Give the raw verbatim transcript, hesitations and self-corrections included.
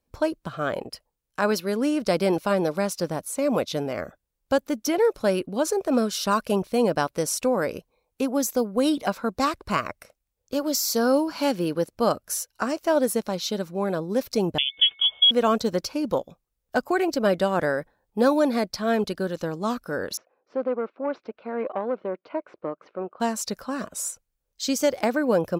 plate behind. I was relieved I didn't find the rest of that sandwich in there. But the dinner plate wasn't the most shocking thing about this story. It was the weight of her backpack. It was so heavy with books, I felt as if I should have worn a lifting belt and it onto the table. According to my daughter, no one had time to go to their lockers, so they were forced to carry all of their textbooks from class to class. She said everyone complained